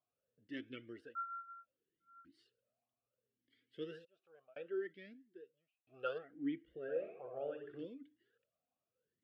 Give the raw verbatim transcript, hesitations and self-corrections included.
dead numbers that you use. So this is just a reminder again that you should not replay a rolling code.